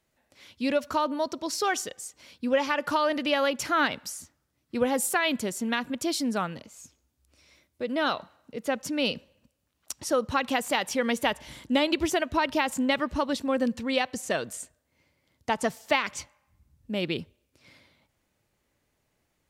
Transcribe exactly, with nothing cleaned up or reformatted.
You'd have called multiple sources. You would have had a call into the L A Times. You would have had scientists and mathematicians on this. But no, it's up to me. So podcast stats, here are my stats. ninety percent of podcasts never publish more than three episodes. That's a fact, maybe.